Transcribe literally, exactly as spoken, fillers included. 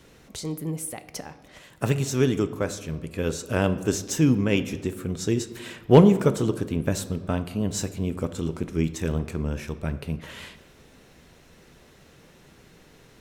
options in this sector? I think it's a really good question because um, there's two major differences. One, you've got to look at investment banking, and second, you've got to look at retail and commercial banking.